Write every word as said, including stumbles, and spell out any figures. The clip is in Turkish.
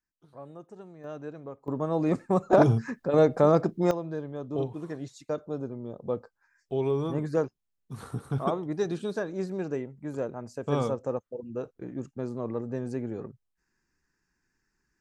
Anlatırım ya, derim bak kurban olayım. Kan, kan akıtmayalım derim ya. Durup O dururken iş çıkartma derim ya. Bak ne oranın güzel. Abi bir de düşünsen, İzmir'deyim. Güzel. Hani ha, Seferihisar taraflarında e, Ürkmez'in oraları, denize giriyorum.